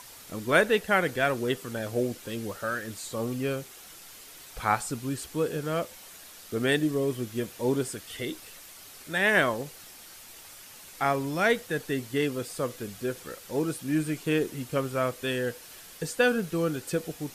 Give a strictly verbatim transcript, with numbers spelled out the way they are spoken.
I'm glad they kind of got away from that whole thing with her and Sonya possibly splitting up. But Mandy Rose would give Otis a cake. Now, I like that they gave us something different. Otis' music hit. He comes out there. Instead of doing the typical